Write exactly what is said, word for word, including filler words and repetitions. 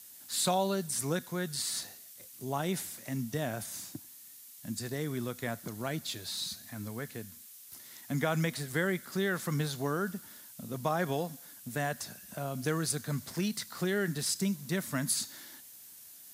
solids, liquids, life and death. And today we look at the righteous and the wicked. And God makes it very clear from his word, the Bible, that uh, there is a complete, clear, and distinct difference